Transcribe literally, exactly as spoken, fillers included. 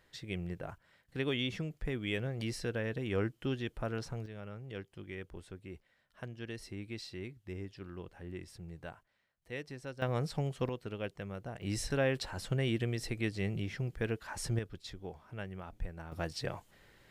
식입니다. 그리고 이 흉패 위에는 이스라엘의 열두 지파를 상징하는 열두 개의 보석이 한 줄에 세 개씩 네 줄로 달려 있습니다. 대제사장은 성소로 들어갈 때마다 이스라엘 자손의 이름이 새겨진 이 흉패를 가슴에 붙이고 하나님 앞에 나아가죠.